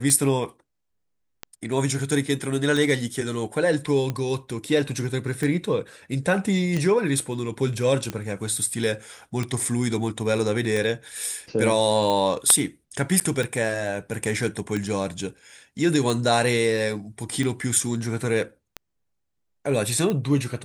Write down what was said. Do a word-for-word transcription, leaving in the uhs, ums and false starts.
Visto i nuovi giocatori che entrano nella Lega, gli chiedono qual è il tuo gotto, chi è il tuo giocatore preferito. In tanti giovani rispondono Paul George perché ha questo stile molto fluido, molto bello da vedere. Sì. Però sì, capisco perché, perché hai scelto Paul George. Io devo andare un pochino più su un giocatore. Allora, ci sono due giocatori